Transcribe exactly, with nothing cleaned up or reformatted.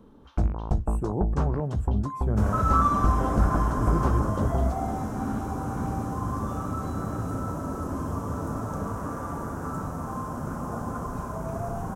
Se replongeant dans son dictionnaire,